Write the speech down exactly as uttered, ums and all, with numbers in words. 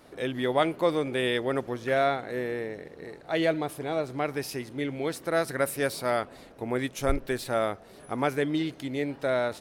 El biobanco, donde bueno, pues ya eh, hay almacenadas más de seis mil muestras, gracias a, como he dicho antes, a, a más de mil quinientas